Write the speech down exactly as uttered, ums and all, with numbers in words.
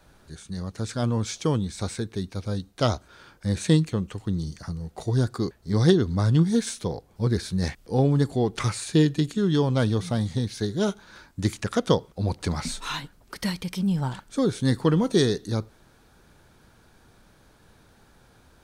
ですね、私があの市長にさせていただいた選挙の特にあの公約、いわゆるマニフェストをですね、おおむねこう達成できるような予算編成ができたかと思ってます。はい、具体的にはそうですね、これまでや